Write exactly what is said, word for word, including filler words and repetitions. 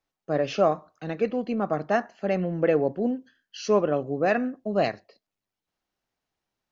Per això, en aquest últim apartat farem un breu apunt sobre el govern obert.